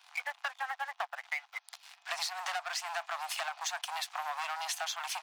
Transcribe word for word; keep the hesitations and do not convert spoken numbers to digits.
¿Qué personas están presentes? Precisamente la presidenta provincial acusa a quienes promovieron esta solicitud